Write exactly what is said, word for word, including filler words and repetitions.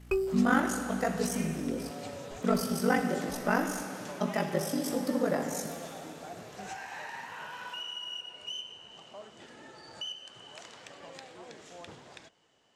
Març, al cap de cinc dies, però si és l'any de traspàs, al cap de sis el trobaràs.